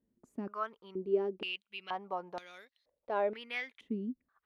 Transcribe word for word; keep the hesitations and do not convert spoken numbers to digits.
hexagon India gate বিমানবন্দৰৰ terminal three